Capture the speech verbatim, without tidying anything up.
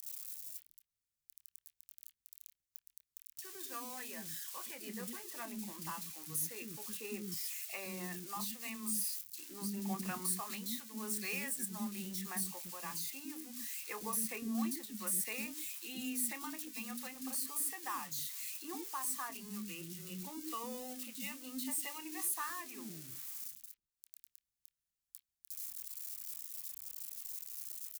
Tudo jóia. Ô, querida, eu tô entrando em contato com você porque é, nós tivemos, nos encontramos somente duas vezes no ambiente mais corporativo. Eu gostei muito de você e semana que vem eu tô indo para sua cidade. E um passarinho verde me contou que dia vinte é seu aniversário.